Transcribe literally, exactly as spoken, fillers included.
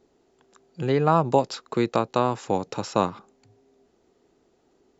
Layla bought Kueh Dadar For Thursa